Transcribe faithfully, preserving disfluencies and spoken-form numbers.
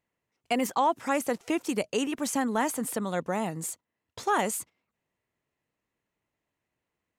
And is all priced at fifty to eighty percent less than similar brands. Plus,